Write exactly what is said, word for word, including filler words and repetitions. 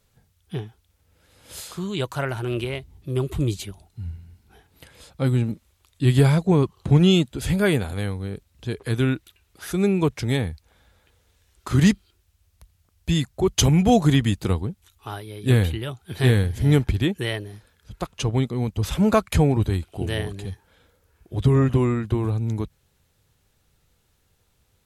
예. 그 역할을 하는 게 명품이죠. 음. 아, 이거 좀 얘기하고 보니 또 생각이 나네요. 제 애들 쓰는 것 중에 그립이 있고 전보 그립이 있더라고요. 아, 예, 연필요? 예, 예, 색연필이. 네네. 딱 접으니까 이건 또 삼각형으로 돼 있고 뭐 이렇게 오돌돌돌한 것.